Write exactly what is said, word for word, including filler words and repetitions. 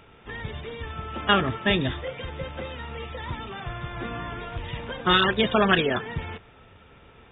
Vámonos, venga. Aquí está la María.